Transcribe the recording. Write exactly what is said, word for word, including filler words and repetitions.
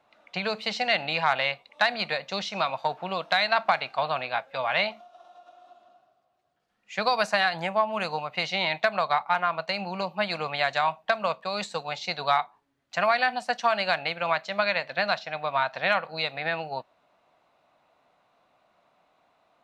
ဒီလိုဖြစ်ရှင်းတဲ့နေဟာလဲတိုင်းပြည်အတွက်အကျိုးရှိမှာမဟုတ်ဘူးလို့တိုင်းသားပါတီခေါင်းဆောင်တွေကပြောပါတယ်ရွှေကော့ပဆိုင်ရာအငင်းပွားမှုတွေကိုမဖြစ်ရှင်းရင်တပ်မတော်ကအာဏာမသိမ်းဘူးလို့မှတ်ယူလို့မရကြောင်းတပ်မတော်ပြောရေးဆိုခွင့်ရှိသူကဇန်နဝါရီလ၂၆ရက်နေ့ကနေပြည်တော်မှာကျင်းပခဲ့တဲ့သတင်းစာရှင်းလင်းပွဲမှာသတင်းတော်တို့ရဲ့မေးမြန်းမှုကို